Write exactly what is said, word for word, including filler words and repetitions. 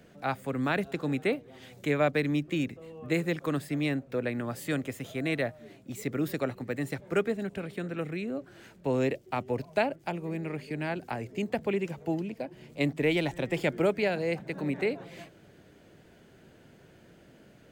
a formar este comité que va a permitir desde el conocimiento, la innovación que se genera y se produce con las competencias propias de nuestra región de Los Ríos, poder aportar al gobierno regional a distintas políticas públicas, entre ellas la estrategia propia de este comité.